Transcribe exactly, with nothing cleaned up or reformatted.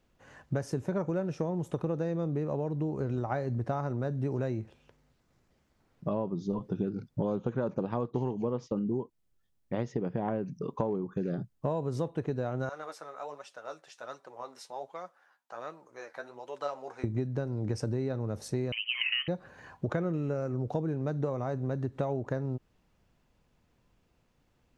بس الفكرة كلها إن الشغلانة المستقرة دايمًا بيبقى برضه العائد بتاعها المادي قليل. اه بالظبط كده، هو الفكرة انت بتحاول تخرج بره الصندوق بحيث يبقى في عائد قوي وكده يعني. آه بالضبط كده، يعني أنا مثلًا أول ما اشتغلت، اشتغلت مهندس موقع تمام، كان الموضوع ده مرهق جدًا جسديًا ونفسيًا، وكان ال المقابل المادي أو العائد المادي بتاعه كان